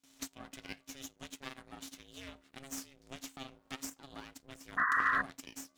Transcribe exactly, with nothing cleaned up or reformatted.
or to choose which matter most to you, and then see which phone best aligns with your priorities.